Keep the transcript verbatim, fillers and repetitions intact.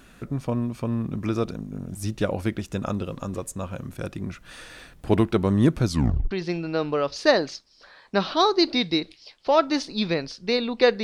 von, von Blizzard sieht ja auch wirklich den anderen Ansatz nachher im fertigen Produkt, aber mir persönlich increasing the number of cells. Now how they did it for these events, they look at the